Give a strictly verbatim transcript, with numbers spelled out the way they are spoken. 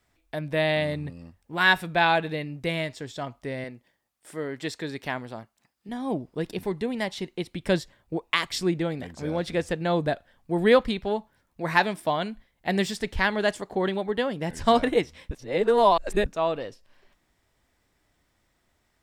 and then mm-hmm. laugh about it and dance or something for just because the camera's on. No, like if we're doing that shit, it's because we're actually doing that. Exactly. We want you guys to know that we're real people, we're having fun, and there's just a camera that's recording what we're doing. That's exactly. all it is. That's all it is.